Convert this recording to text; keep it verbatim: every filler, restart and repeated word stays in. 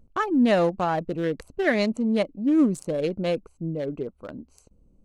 I know by bitter experience, and yet you say it makes no difference.